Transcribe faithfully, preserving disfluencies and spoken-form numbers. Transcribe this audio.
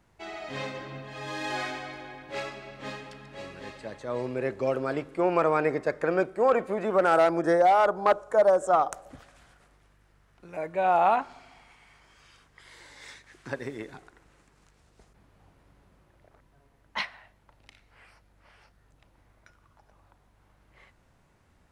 चाचा वो मेरे गॉड मालिक क्यों मरवाने के चक्कर में क्यों रिफ्यूजी बना रहा है मुझे यार, मत कर ऐसा। लगा? अरे यार